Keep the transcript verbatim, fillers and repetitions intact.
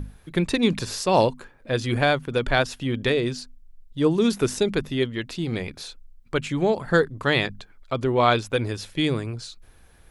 you continue to sulk, as you have for the past few days, you'll lose the sympathy of your teammates, but you won't hurt Grant otherwise than his feelings.